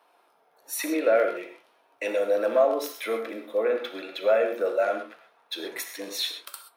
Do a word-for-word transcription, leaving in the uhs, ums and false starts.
Similarly, an anomalous drop in current will drive the lamp to extinction.